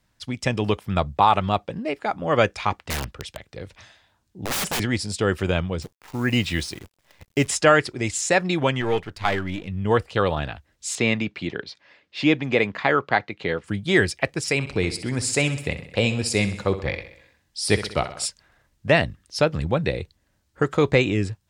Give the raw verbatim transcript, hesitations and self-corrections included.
So we tend to look from the bottom up, and they've got more of a top-down perspective. Leslie's recent story for them was pretty juicy. It starts with a seventy-one-year-old retiree in North Carolina, Sandy Peters. She had been getting chiropractic care for years at the same place, doing the same thing, paying the same copay, six bucks. Then, suddenly, one day, her copay is